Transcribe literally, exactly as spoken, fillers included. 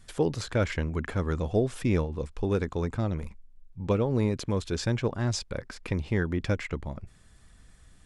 Full discussion would cover the whole field of political economy, but only its most essential aspects can here be touched upon.